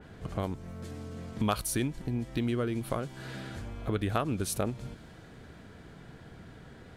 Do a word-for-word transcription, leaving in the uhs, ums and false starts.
ähm, macht Sinn in dem jeweiligen Fall. Aber die haben das dann.